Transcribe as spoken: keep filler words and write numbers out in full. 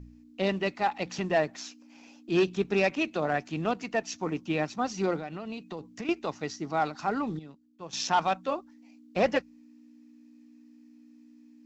έντεκα εξήντα έξι. Η Κυπριακή τώρα κοινότητα της πολιτείας μας διοργανώνει το τρίτο φεστιβάλ Χαλούμιου το Σάββατο έντεκα